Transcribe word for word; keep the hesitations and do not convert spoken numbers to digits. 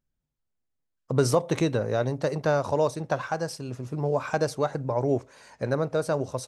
بالظبط كده. يعني انت انت خلاص، انت الحدث اللي في الفيلم هو حدث واحد معروف، انما انت مثلا